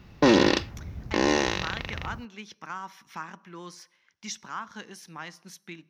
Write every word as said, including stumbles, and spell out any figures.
Also, ich merke ordentlich brav, farblos. Die Sprache ist meistens